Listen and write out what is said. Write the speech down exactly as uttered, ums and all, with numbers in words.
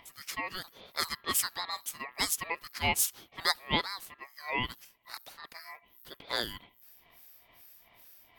for the children and the blessing done unto the wisdom of the just, and that whatever the Lord hath prepared.